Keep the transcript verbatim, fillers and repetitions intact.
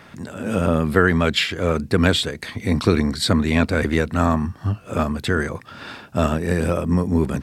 uh, very much uh, domestic, including some of the anti-Vietnam uh, material uh, uh, movement.